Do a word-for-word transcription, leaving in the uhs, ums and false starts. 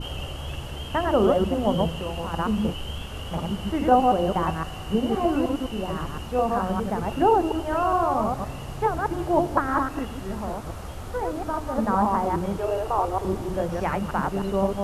当然有人听我们说话，并且每一次都回答原来如此啊，就好像讲了肉牛。这样经过八次之后，对方的脑海里面就会冒出一个想法，就是说。